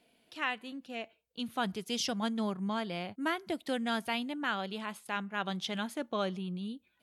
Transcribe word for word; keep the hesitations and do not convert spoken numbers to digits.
کردین که این فانتزی شما نرماله؟ من دکتر نازنین معالی هستم، روانشناس بالینی